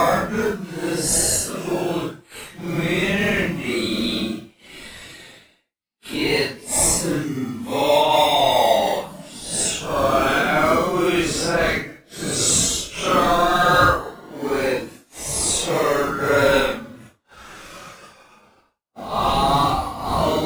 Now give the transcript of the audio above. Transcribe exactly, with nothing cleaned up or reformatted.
part of this whole community gets involved. So I always like to start with sort of